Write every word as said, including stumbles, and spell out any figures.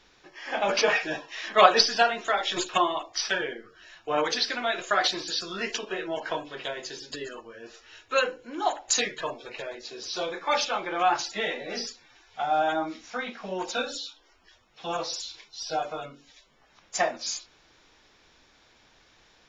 Okay, right, this is adding fractions part two, where we're just going to make the fractions just a little bit more complicated to deal with, but not too complicated. So the question I'm going to ask is um, three quarters plus seven tenths.